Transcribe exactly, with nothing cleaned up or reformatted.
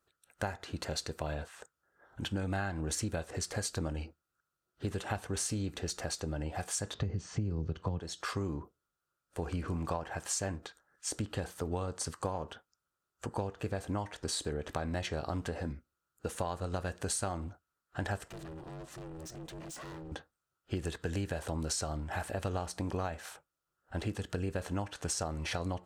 That he testifieth, and no man receiveth his testimony. He that hath received his testimony hath set to his seal that God is true. For he whom God hath sent speaketh the words of God. For God giveth not the Spirit by measure unto him. The Father loveth the Son, and hath given all things into his hand. He that believeth on the Son hath everlasting life, and he that believeth not the Son shall not